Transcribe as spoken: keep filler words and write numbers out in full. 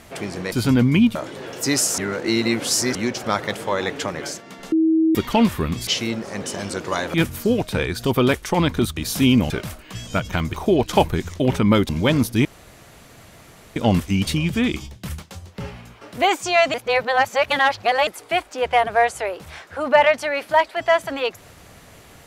It is an immediate. This really is a huge market for electronics. The conference machine and sensor driver. A foretaste of electronicas be seen on it. That can be core topic automotive Wednesday on E T V. This year, the Dearbhla Second Ashgalight's fiftieth anniversary. Who better to reflect with us on the